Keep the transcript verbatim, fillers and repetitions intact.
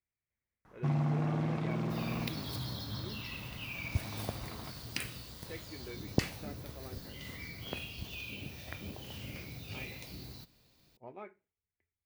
Öyle bir programda gelmiş. Tek günde üç saatte falan kaçtı. Aynen. Valla